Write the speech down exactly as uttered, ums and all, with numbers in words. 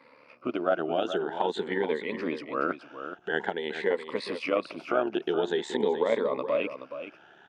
who the rider was or how severe their injuries were. Barron County Sheriff Chris Fitzgerald confirmed it was a single rider on the bike.